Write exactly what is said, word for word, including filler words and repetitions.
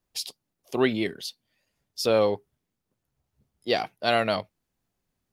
three years. So, yeah, I don't know.